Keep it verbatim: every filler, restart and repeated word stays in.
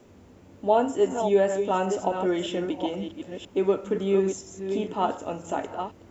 Once its U S plant's operation began, it would produce key parts on site.